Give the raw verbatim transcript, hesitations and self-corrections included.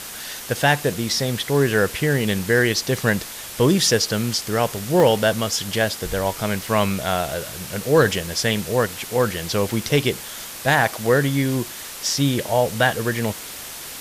The fact that these same stories are appearing in various different belief systems throughout the world, that must suggest that they're all coming from uh, an origin, the same or- origin. So if we take it back, where do you see all that original